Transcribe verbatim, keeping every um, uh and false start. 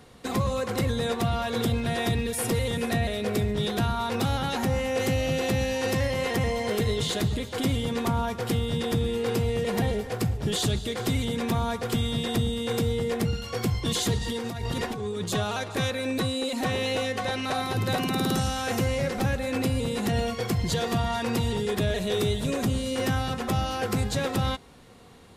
ओ दिल वाली नैन से नैन मिलाना है, इश्क की माँ की है, इश्क की माँ की, इश्क की माँ की पूजा करनी है, दना दना है भरनी है, जवानी रहे यूं ही आबाद जवान।